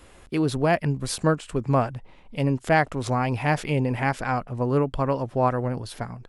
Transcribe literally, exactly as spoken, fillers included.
It was wet and besmirched with mud, and in fact was lying half in and half out of a little puddle of water when it was found.